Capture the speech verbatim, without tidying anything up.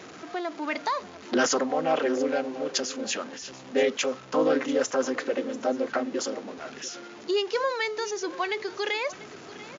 En la pubertad. Las hormonas regulan muchas funciones. De hecho, todo el día estás experimentando cambios hormonales. ¿Y en qué momento se supone que ocurre esto?